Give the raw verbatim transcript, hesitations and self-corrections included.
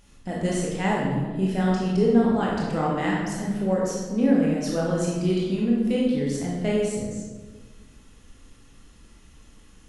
At this academy, he found he did not like to draw maps and forts nearly as well as he did human figures and faces.